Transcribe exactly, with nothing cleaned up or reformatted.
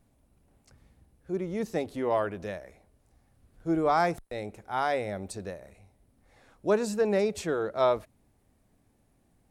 Who do you think you are today? Who do I think I am today? What is the nature of